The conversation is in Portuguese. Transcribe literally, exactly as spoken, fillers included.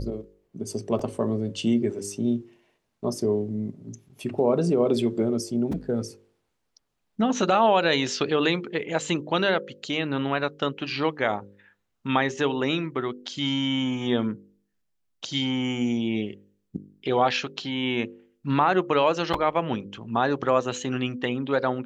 dessas plataformas antigas, assim. Nossa, eu fico horas e horas jogando, assim, não me canso. Nossa, da hora isso. Eu lembro, é, assim, quando eu era pequeno, eu não era tanto de jogar, mas eu lembro que que eu acho que Mario Bros eu jogava muito. Mario Bros assim no Nintendo era um